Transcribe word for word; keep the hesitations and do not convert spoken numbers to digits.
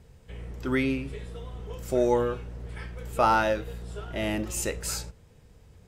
three, four, five, and six.